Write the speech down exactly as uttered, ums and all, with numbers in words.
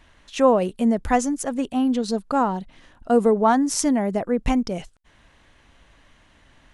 joy in the presence of the angels of God over one sinner that repenteth.